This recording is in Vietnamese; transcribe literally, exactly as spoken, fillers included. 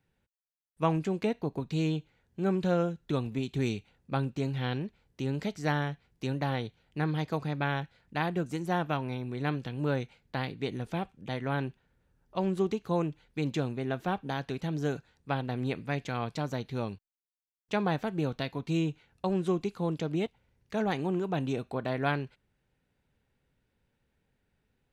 Vòng chung kết của cuộc thi Ngâm thơ Tưởng Vị Thủy bằng tiếng Hán, tiếng Khách Gia, tiếng Đài năm hai không hai ba đã được diễn ra vào ngày mười lăm tháng mười tại Viện Lập pháp Đài Loan. Ông Du Tích Khôn, Viện trưởng Viện Lập pháp đã tới tham dự và đảm nhiệm vai trò trao giải thưởng. Trong bài phát biểu tại cuộc thi, ông Du Tích Khôn cho biết các loại ngôn ngữ bản địa của Đài Loan